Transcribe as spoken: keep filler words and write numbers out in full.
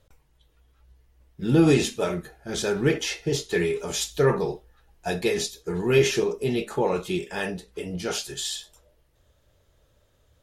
Louisburg has a rich history of struggle against racial inequality and injustice.